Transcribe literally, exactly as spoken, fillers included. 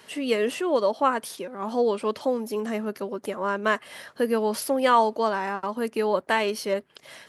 去延续我的话题，然后我说痛经，他也会给我点外卖，会给我送药过来啊，会给我带一些